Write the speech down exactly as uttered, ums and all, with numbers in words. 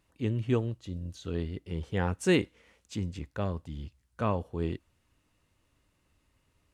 影响真侪的兄姐进入到伫教会